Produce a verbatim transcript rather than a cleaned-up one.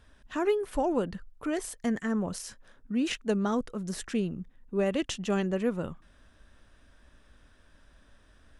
Hurrying forward, Chris and Amos reached the mouth of the stream, where it joined the river.